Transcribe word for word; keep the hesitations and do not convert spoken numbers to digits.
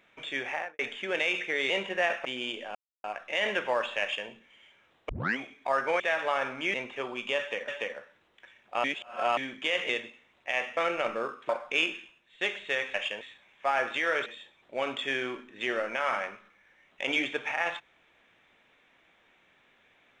to have a Q and A period into that the uh, end of our session. We are going to that line mute until we get there. there. Uh, uh, to get it at phone number eight six six, five zero six, one two zero nine and use the pass